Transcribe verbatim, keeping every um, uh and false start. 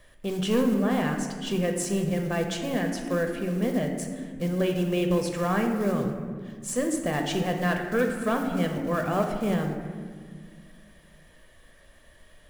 In June last, she had seen him by chance for a few minutes in Lady Mabel's drawing room. Since that, she had not heard from him or of him.